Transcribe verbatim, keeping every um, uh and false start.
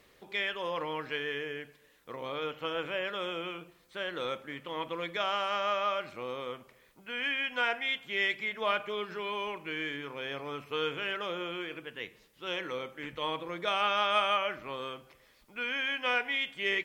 Quai d'Oranger, recevez-le, c'est le plus tendre gage d'une amitié qui doit toujours durer. Recevez-le, et répétez, c'est le plus tendre gage d'une amitié